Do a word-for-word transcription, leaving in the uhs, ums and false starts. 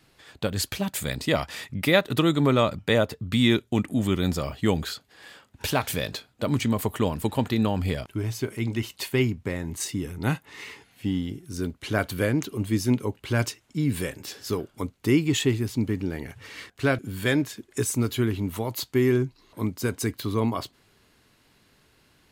Das ist Plattwend, ja. Gerd Drögemüller, Bert Biel und Uwe Rinser. Jungs, Plattwend, da muss ich mal verkloren. Wo kommt die Norm her? Du hast ja eigentlich zwei Bands hier, ne? Wir sind Plattwend und wir sind auch Platt-Event. So, und die Geschichte ist ein bisschen länger. Plattwend ist natürlich ein Wortspiel und setzt sich zusammen aus